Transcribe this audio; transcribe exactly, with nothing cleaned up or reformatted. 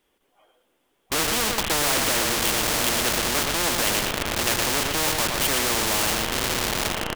Radium chloride dilation is used as a peripheral vent in a peripheral arterial line.